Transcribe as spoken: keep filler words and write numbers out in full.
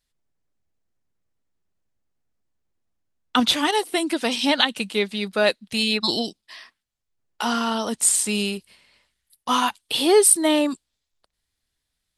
I'm trying to think of a hint I could give you, but the l- uh let's see. Uh his name